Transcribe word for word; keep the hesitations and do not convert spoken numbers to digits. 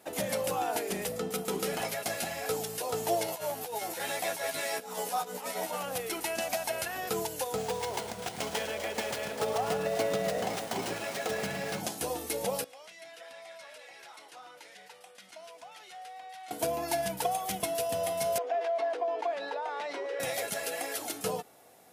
que yo baje. Tú tienes que tener un bombo, un bombo. Tienes que tener un bombo. Tú tienes que tener un bombo. Tú tienes que tener un vale. Tú tienes que tener un bombo. Ponle bombo, que yo le pongo el aire. Tienes que tener un bombo.